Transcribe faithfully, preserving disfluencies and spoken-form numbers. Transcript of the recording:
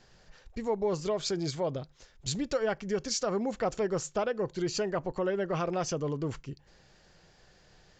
Piwo było zdrowsze niż woda. Brzmi to jak idiotyczna wymówka twojego starego, który sięga po kolejnego harnasia do lodówki.